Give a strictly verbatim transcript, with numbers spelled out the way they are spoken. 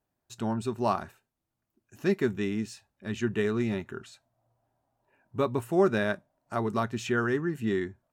storms of life. Think of these as your daily anchors. But before that, I would like to share a review